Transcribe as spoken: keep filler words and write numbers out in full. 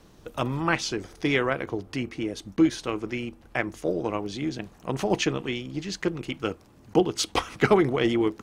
a massive theoretical D P S boost over the M four that I was using. Unfortunately, you just couldn't keep the bullets going where you were